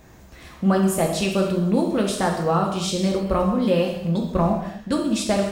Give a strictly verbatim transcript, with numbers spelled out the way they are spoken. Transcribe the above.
Uma iniciativa do Núcleo Estadual de Gênero Pró Mulher, NUPROM, do Ministério